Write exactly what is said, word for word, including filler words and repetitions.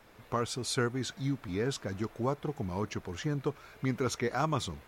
Parcel Service U P S cayó cuatro coma ocho por ciento, mientras que Amazon